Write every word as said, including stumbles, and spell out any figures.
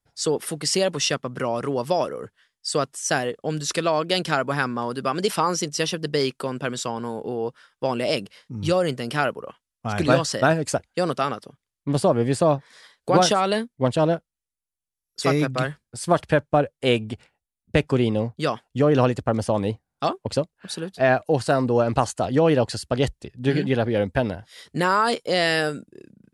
Så fokusera på att köpa bra råvaror. Så att så här, om du ska laga en karbo hemma och du bara, men det fanns inte så jag köpte bacon, parmesan och, och vanliga ägg. Mm. Gör inte en karbo då. Nej, skulle nej, jag säga. Nej, exakt. Gör något annat då. Men vad sa vi? Vi sa guanciale. Guanciale. Svartpeppar. Ägg, svartpeppar, ägg, pecorino. Ja. Jag gillar ha lite parmesan i. Ja, också. Absolut. Eh, och sen då en pasta. Jag gillar också spaghetti. Du mm. gillar att göra en penne? Nej, eh,